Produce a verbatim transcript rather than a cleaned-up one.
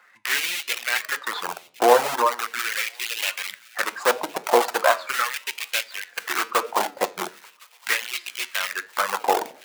Breed and mathematician, born in Normandy in eighteen eleven, had accepted the post of astronomical professor at the Utrecht Polytechnic, then recently founded by Napoleon.